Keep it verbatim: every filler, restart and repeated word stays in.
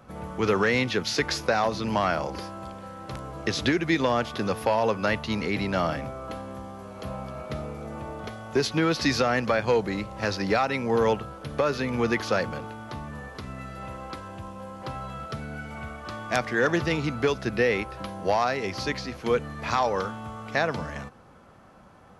with a range of six thousand miles. It's due to be launched in the fall of nineteen eighty-nine. This newest design by Hobie has the yachting world buzzing with excitement. After everything he'd built to date, why a sixty foot power catamaran?